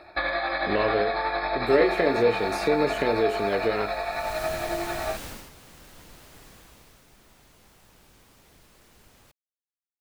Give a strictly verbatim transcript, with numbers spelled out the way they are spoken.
Love it. Great transition. Seamless transition there, Jonah.